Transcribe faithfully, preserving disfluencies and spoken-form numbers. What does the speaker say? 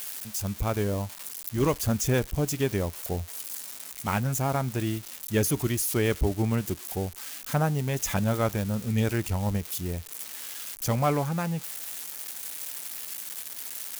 전파되어 유럽 전체에 퍼지게 되었고 많은 사람들이 예수 그리스도의 복음을 듣고 하나님의 자녀가 되는 은혜를 경험했기에 정말로 하나님